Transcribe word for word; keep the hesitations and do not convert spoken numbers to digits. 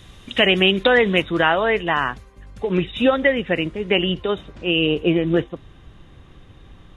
incremento desmesurado de la comisión de diferentes delitos eh, en nuestro